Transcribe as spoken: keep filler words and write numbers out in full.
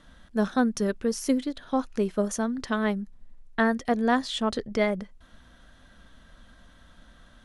The hunter pursued it hotly for some time, and at last shot it dead.